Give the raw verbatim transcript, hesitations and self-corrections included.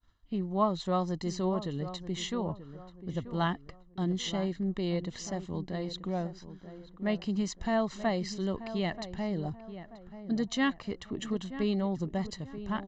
He was rather disorderly, to be sure, with a black, unshaven beard of several days' growth, making his pale face look yet paler, and a jacket which would have been all the better for